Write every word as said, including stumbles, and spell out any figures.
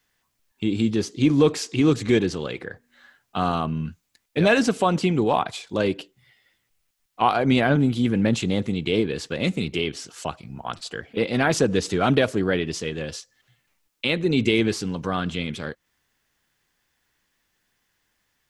He he just he looks he looks good as a Laker, um, and yeah. that is a fun team to watch. Like, I mean, I don't think you even mentioned Anthony Davis, but Anthony Davis is a fucking monster. And I said this too. I'm definitely ready to say this. Anthony Davis and LeBron James are